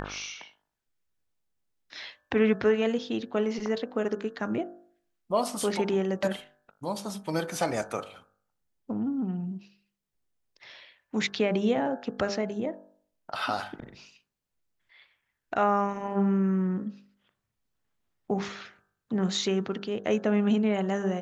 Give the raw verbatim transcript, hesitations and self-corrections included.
Pero yo podría elegir cuál es ese recuerdo que cambia, Vamos a o sería aleatorio. suponer, vamos a suponer que es aleatorio. Mm. Ush, ¿qué haría? ¿Qué pasaría? Ajá. Am, uf, no sé, porque ahí también me genera la duda